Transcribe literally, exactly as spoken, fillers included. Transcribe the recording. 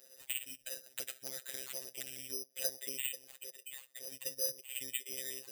Cheap workers on illegal plantations get exploited and huge areas